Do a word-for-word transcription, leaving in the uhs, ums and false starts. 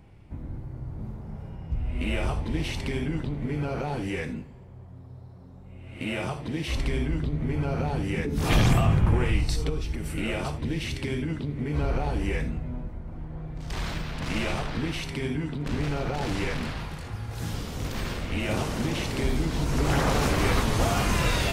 Ihr habt nicht genügend Mineralien. Ihr habt nicht genügend Mineralien. Upgrade durchgeführt. Ihr habt nicht genügend Mineralien. Ihr habt nicht genügend Mineralien. Ihr habt nicht genügend Mineralien.